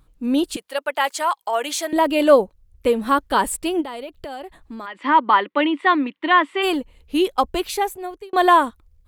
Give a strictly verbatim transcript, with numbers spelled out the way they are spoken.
मी चित्रपटाच्या ऑडिशनला गेलो तेव्हा कास्टिंग डायरेक्टर माझा बालपणीचा मित्र असेल ही अपेक्षाच नव्हती मला.